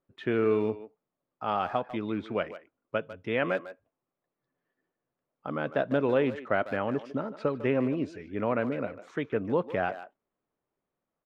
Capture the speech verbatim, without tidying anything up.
to uh, help you lose weight. But damn it, I'm at that middle age crap now, and it's not so damn easy. You know what I mean? I freaking look at